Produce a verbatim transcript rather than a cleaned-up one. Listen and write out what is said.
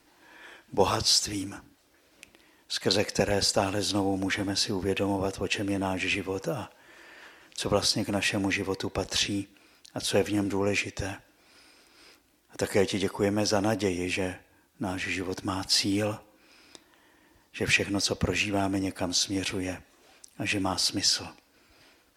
bohatstvím, skrze které stále znovu můžeme si uvědomovat, o čem je náš život a co vlastně k našemu životu patří a co je v něm důležité. A také ti děkujeme za naději, že náš život má cíl, že všechno, co prožíváme, někam směřuje a že má smysl.